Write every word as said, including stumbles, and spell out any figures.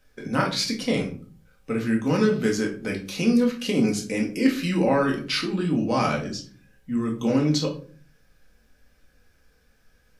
not just a king, but if you're going to visit the King of Kings, and if you are truly wise, you are going to